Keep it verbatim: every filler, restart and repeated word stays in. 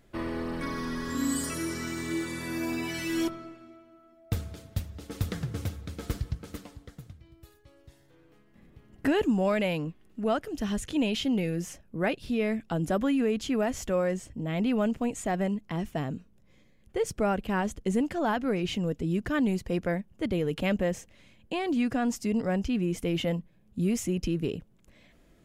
Good morning. Welcome to Husky Nation News, right here on W H U S Storrs ninety-one point seven F M. This broadcast is in collaboration with the Yukon newspaper, The Daily Campus, and Yukon student-run T V station, U C T V.